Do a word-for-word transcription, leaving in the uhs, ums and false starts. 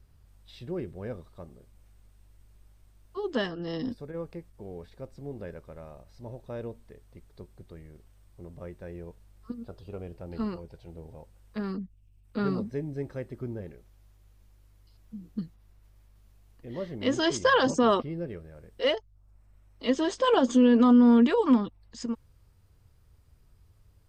白いもやがかかんのよ。そうだよね。でそれは結構死活問題だから、スマホ変えろって TikTok というこの媒体をうん、ちゃんと広めるために、うん、俺たちの動画を。うん、うでもん。全然変えてくんないのよ。え、マジ見え、にくい。そしたらマジでさ、気になるよね、あれ。え、え、そしたら、それ、あの、寮のスマ